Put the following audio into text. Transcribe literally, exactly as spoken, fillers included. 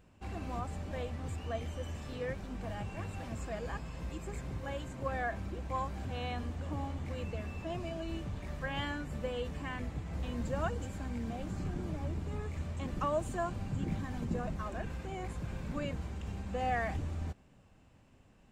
The most famous places here in Caracas, Venezuela. It's a place where people can come with their family, friends, they can enjoy this amazing nature, and also they can enjoy other things with their